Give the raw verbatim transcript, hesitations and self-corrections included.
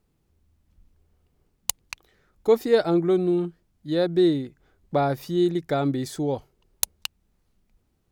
Kofié anglonu yábe kpá fié líka mbesuɔ.